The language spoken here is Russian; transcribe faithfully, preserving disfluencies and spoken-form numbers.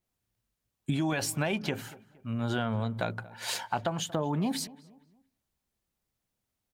ю эс Native, назовем его так, о том, что у них